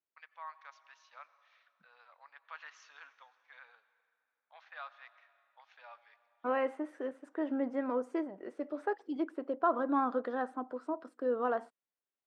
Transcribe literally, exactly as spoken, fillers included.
On n'est pas un cas spécial, euh, on n'est pas les seuls, donc euh, on fait avec, on fait avec. Ouais, c'est ce c'est ce que je me dis moi aussi. C'est pour ça que je t'ai dit que c'était pas vraiment un regret à cent pour cent parce que voilà,